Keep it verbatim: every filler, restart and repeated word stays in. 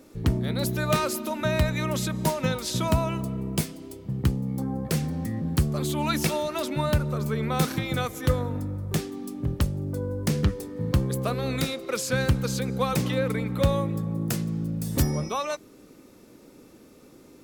En este vasto medio no se pone el sol, tan solo hay zonas muertas de imaginación. Están omnipresentes en cualquier rincón. Cuando hablan